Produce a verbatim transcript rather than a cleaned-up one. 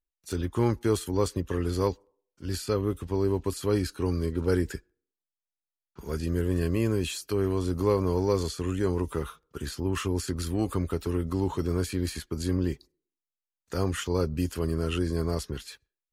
Целиком пес в лаз не пролезал. Лиса выкопала его под свои скромные габариты. Владимир Вениаминович, стоя возле главного лаза с ружьем в руках, прислушивался к звукам, которые глухо доносились из-под земли. Там шла битва не на жизнь, а на смерть.